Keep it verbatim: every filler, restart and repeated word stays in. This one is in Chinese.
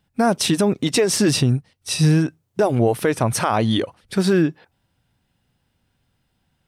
那其中一件事情其实让我非常诧异哦，就是